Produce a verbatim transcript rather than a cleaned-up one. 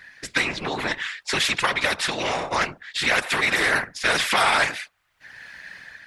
thing's moving. So she probably got two on. She got three there. So that's five.